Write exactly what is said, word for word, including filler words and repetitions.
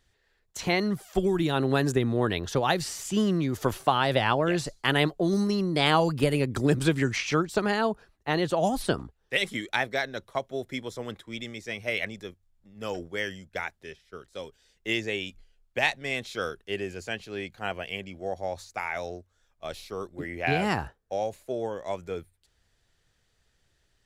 ten forty on Wednesday morning. So I've seen you for five hours, yes. and I'm only now getting a glimpse of your shirt somehow, and it's awesome. Thank you. I've gotten a couple of people, someone tweeting me saying, hey, I need to know where you got this shirt. So it is a Batman shirt. It is essentially kind of an Andy Warhol style uh, shirt where you have yeah. all four of the